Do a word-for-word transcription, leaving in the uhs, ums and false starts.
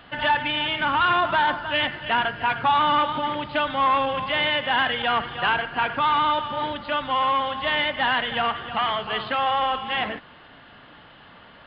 جبین ها بسته در تکاپوچ و موج دریا، در تکاپوچ و موج دریا تازه شد نه